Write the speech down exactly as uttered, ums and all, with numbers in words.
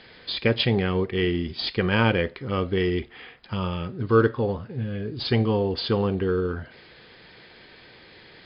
sketching out a schematic of a uh, vertical uh, single cylinder